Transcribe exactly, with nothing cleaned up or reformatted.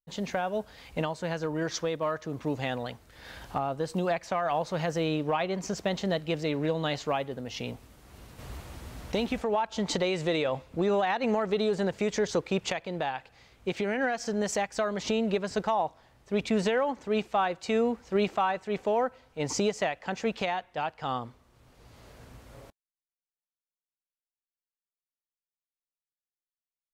travel, and also has a rear sway bar to improve handling. Uh, this new X R also has a ride-in suspension that gives a real nice ride to the machine. Thank you for watching today's video. We will be adding more videos in the future, so keep checking back. If you're interested in this X R machine, give us a call, three two zero, three five two, three five three four, and see us at country cat dot com.